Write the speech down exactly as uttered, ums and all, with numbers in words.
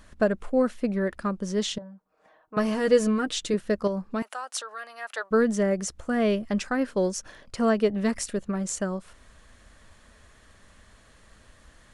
but a poor figure at composition. My head is much too fickle. My thoughts are running after birds' eggs, play, and trifles, till I get vexed with myself.